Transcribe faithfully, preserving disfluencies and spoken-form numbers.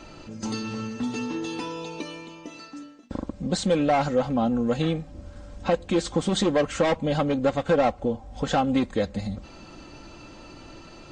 बिस्मिल्लाहिर्रहमानिर्रहीम। हज की इस खुसूसी वर्कशॉप में हम एक दफा फिर आपको खुशामदीद कहते हैं।